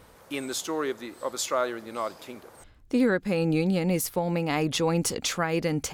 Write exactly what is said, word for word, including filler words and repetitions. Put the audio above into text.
in the story of, the, of Australia and the United Kingdom. The European Union is forming a joint trade and